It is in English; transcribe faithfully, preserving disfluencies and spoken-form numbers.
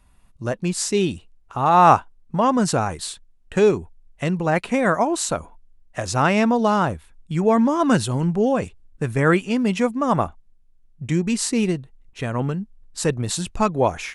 Let me see. Ah, Mama's eyes, too, and black hair also. As I am alive, you are Mama's own boy, the very image of Mama. Do be seated, gentlemen, said Missus Pugwash.